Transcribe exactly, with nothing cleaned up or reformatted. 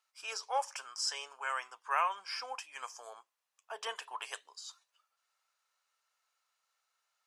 He is often seen wearing the brown short uniform identical to Hitler's.